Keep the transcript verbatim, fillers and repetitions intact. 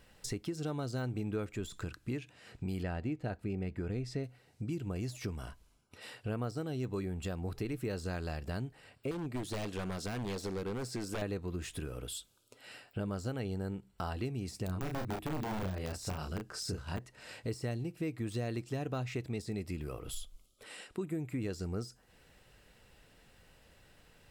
sekiz Ramazan bin dört yüz kırk bir, miladi takvime göre ise bir Mayıs Cuma. Ramazan ayı boyunca muhtelif yazarlardan en güzel Ramazan yazılarını sizlerle buluşturuyoruz. Ramazan ayının alemi İslam'a ve bütün dünyaya sağlık, sıhhat, esenlik ve güzellikler bahşetmesini diliyoruz. Bugünkü yazımız